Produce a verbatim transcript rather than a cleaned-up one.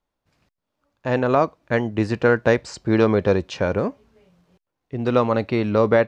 Analogue and digital type speedometer ఇచ్చారు. ఇందులో మనకి లో బ్యాటరీ